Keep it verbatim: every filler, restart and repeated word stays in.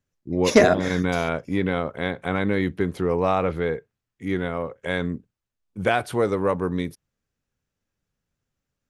What, yeah. when, uh, you know, and, and I know you've been through a lot of it, you know, and that's where the rubber meets